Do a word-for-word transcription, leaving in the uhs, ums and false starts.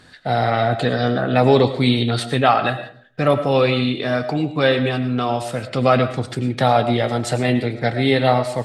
eh, che l- lavoro qui in ospedale, però poi eh, comunque mi hanno offerto varie opportunità di avanzamento in carriera,